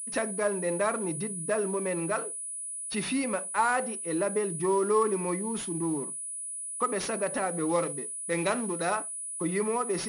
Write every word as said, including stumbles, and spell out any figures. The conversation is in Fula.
caggal nde darni diddal mumen ngal cifima aadi e label jololi mo Youssou Ndour ko ɓe sagataɓe worɓe ɓe ganduɗa ko yimoɓe